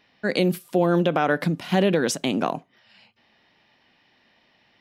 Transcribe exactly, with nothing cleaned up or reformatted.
informed about our competitors' angle.